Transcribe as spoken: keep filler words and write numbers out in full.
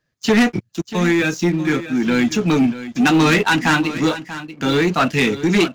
Trước hết, chúng tôi xin được gửi lời chúc mừng năm mới an khang thịnh vượng tới toàn thể quý vị